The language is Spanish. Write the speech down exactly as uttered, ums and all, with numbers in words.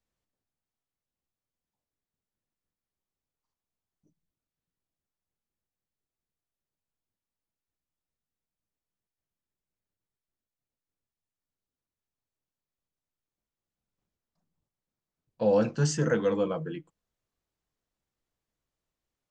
Oh, entonces sí recuerdo la película.